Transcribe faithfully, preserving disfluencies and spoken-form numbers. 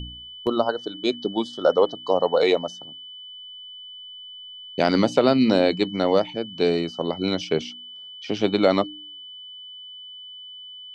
كل حاجة في البيت تبوظ في الأدوات الكهربائية مثلا. يعني مثلا جبنا واحد يصلح لنا الشاشة. الشاشة دي لقيناها